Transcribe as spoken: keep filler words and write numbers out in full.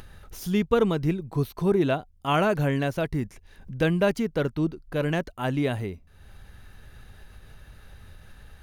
स्लीपरमधील घुसखोरीला आळा घालण्यासाठीच दंडाची तरतूद करण्यात आली आहे.